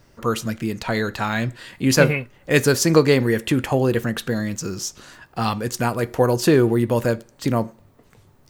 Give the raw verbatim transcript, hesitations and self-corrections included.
person like the entire time. You just have mm-hmm. it's a single game where you have two totally different experiences. Um, it's not like Portal two where you both have, you know,